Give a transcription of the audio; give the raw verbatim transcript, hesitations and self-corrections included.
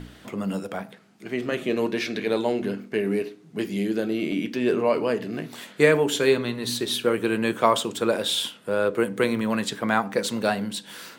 Compliment at the back. If he's making an audition to get a longer period with you, then he, he did it the right way, didn't he? Yeah, we'll see. I mean, it's, it's very good of Newcastle to let us uh, bring, bring him. He wanted to come out and get some games.